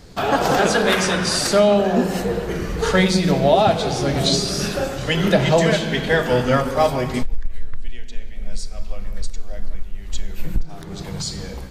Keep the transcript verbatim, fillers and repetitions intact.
That's what makes it so crazy to watch. It's like, it's just, I mean, you, you do have to be careful. There are probably people